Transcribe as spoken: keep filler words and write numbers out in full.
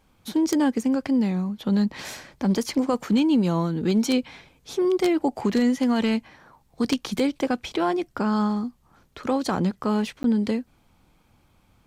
순진하게 생각했네요. 저는 남자친구가 군인이면 왠지 힘들고 고된 생활에 어디 기댈 데가 필요하니까 돌아오지 않을까 싶었는데